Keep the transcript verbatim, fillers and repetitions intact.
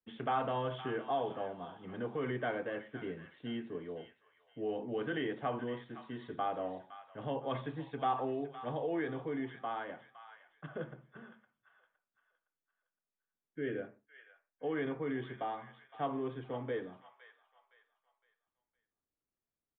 十八刀是澳刀嘛，你们的汇率大概在四点七左右，我我这里也差不多十七十八刀，然后哦十七十八欧，然后欧元的汇率是八呀，对的，欧元的汇率是八，差不多是双倍吧。